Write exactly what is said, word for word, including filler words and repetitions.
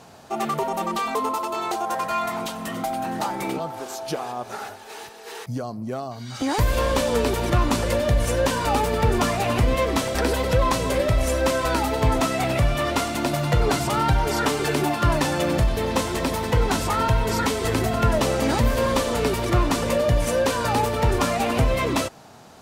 I love this job. Yum, yum.